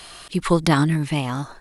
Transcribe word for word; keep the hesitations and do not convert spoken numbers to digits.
He pulled down her veil,